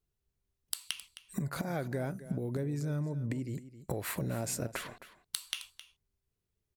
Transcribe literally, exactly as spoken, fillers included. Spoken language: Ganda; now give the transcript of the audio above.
Nkaaga bw'ogabizaamu bbiri ofuna asatu.